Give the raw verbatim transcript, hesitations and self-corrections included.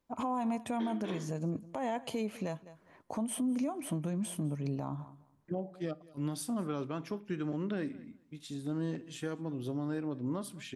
How I Met Your Mother izledim. Bayağı keyifli. Konusunu biliyor musun? Duymuşsundur illa. Yok ya, anlatsana biraz. Ben çok duydum onu da hiç izlemeye şey yapmadım. Zaman ayırmadım. Nasıl bir şey?